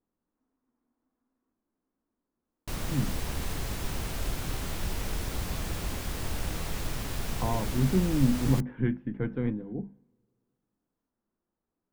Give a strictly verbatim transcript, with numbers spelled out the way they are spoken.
음. 아, 무슨 음악 들을지 결정했냐고?